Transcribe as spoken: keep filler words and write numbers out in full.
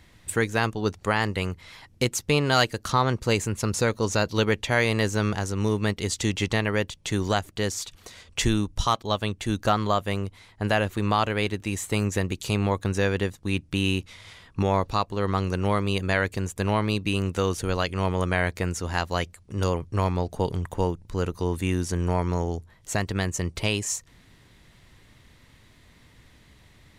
For example, with branding, it's been like a commonplace in some circles that libertarianism as a movement is too degenerate, too leftist, too pot-loving, too gun-loving, and that if we moderated these things and became more conservative, we'd be more popular among the normie Americans. The normie being those who are like normal Americans who have like no normal quote-unquote political views and normal sentiments and tastes.